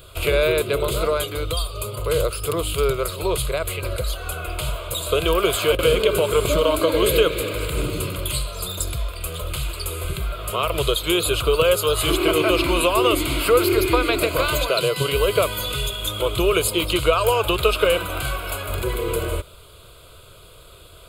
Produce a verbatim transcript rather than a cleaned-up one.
Čia demonstruoja individualų. Labai aštrus, veržlus krepšininkas. Staniulis čia veikia po krepšių Roką Gustį. Marmutas visiškai laisvas iš trijų taškų zonos. Šulskis pametė kamuolį. Aikštelėje kurį laiką. Matulis iki galo, du taškai.